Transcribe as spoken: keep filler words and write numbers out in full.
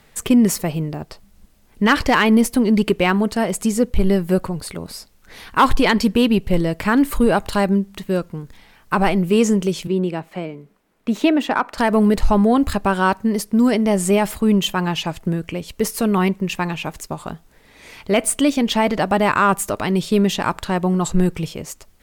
des Kindes verhindert. Nach der Einnistung in die Gebärmutter ist diese Pille wirkungslos. Auch die Antibabypille kann frühabtreibend wirken, aber in wesentlich weniger Fällen. Die chemische Abtreibung mit Hormonpräparaten ist nur in der sehr frühen Schwangerschaft möglich, bis zur neunten Schwangerschaftswoche. Letztlich entscheidet aber der Arzt, ob eine chemische Abtreibung noch möglich ist.